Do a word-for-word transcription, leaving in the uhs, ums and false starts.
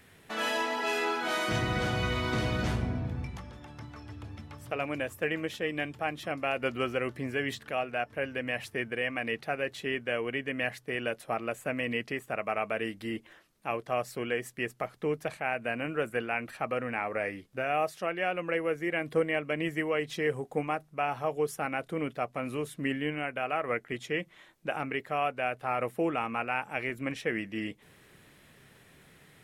سلامونه ستړي مشي. نن پنځشنبه د دوه زره پنځه ویشت کال د اپریل د میاشتې درېمه نیټه ده چې د ورې د میاشتې له څوارلسمې نیټې سره برابرېږي او تاسو له اس پی اس پښتو څخه د نن ورځې لاند خبرونه اورئ. د استرالیا لومړی وزیر انټونی البنيزي وایي چې حکومت به هغو صنعتونو ته پنځوس میلیونه ډالر ورکړي چې د امریکا د تعرفو له امله اغیزمن شوي دي.